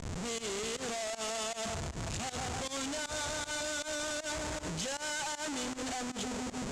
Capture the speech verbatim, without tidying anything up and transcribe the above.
بيرا حقنا جاء من أمجد